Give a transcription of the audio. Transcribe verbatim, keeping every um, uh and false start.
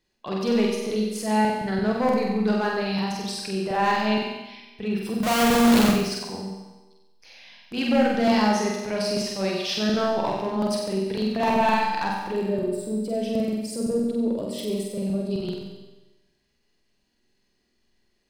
O deväť tridsať na novo vybudovanej Hasurskej dráhe pri futbalovom ihrisku. Výbor dé há zet prosí svojich členov o pomoc pri prípravách a v priebehu súťaže v sobotu od šiestej hodiny.